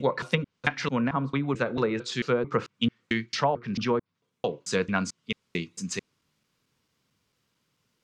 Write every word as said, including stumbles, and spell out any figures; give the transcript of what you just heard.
what I think naturally now comes we would that will is to further prefer into control, control certain uncertainty.